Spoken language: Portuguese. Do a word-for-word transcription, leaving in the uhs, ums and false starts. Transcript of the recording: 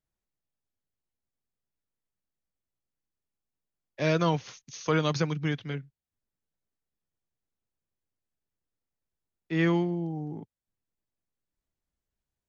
É, não, F- Florianópolis é muito bonito mesmo. Eu.